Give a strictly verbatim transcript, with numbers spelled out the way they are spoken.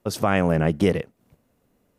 Plus violin, I get it.